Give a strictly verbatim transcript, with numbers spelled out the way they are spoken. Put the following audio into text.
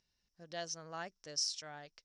who doesn't like this strike.